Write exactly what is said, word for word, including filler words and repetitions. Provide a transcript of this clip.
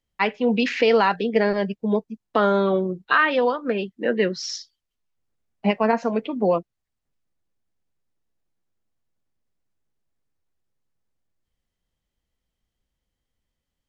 Aí tinha um buffet lá bem grande, com um monte de pão. Ai, eu amei, meu Deus. Recordação muito boa.